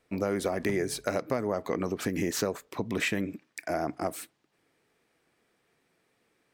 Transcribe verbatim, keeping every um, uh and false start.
those ideas. Uh, by the way, I've got another thing here, self-publishing. Um, I've